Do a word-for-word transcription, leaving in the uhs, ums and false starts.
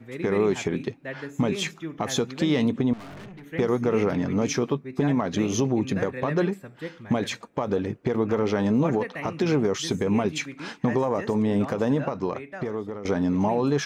В первую очередь. Мальчик, а все-таки я не понимаю. Первый горожанин. Ну а что тут понимать? Зубы у тебя падали? Мальчик, падали. Первый горожанин. Ну вот, а ты живешь себе, мальчик. Ну голова-то у меня никогда не падала. Первый горожанин. Мало ли